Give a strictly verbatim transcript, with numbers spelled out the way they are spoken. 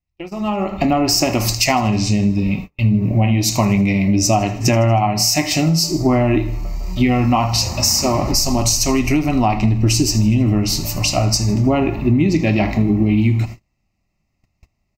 There's another, another set of challenges in the in when you score in game is that there are sections where you're not so so much story driven, like in the Persistent Universe for Star Citizen, where the music that you can where you